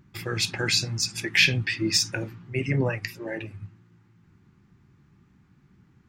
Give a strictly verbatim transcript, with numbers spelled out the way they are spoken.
First-person's fiction piece of medium-length writing.